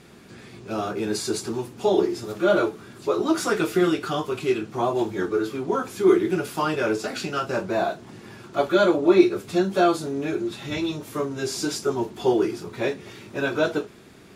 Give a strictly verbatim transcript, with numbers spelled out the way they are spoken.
uh, in a system of pulleys. And I've got a what looks like a fairly complicated problem here, but as we work through it, you're going to find out it's actually not that bad. I've got a weight of ten thousand newtons hanging from this system of pulleys, okay? And I've got the